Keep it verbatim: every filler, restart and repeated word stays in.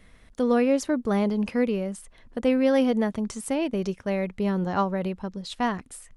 The lawyers were bland and courteous, but they really had nothing to say, they declared, beyond the already published facts.